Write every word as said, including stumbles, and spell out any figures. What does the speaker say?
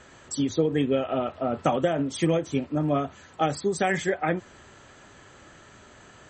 几艘这个呃呃导弹巡逻艇，那么啊苏三十 M